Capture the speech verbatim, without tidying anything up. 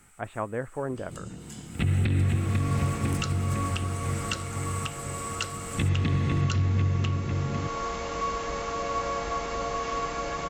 I shall therefore endeavor.